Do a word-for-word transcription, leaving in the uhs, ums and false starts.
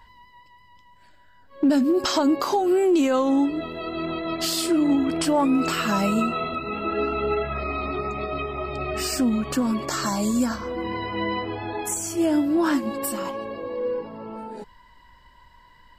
门旁空留梳妆台，梳妆台呀，千万载。